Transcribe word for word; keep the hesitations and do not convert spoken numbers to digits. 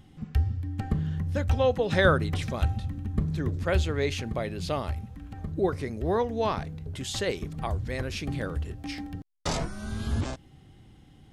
The Global Heritage Fund, through Preservation by Design, working worldwide to save our vanishing heritage.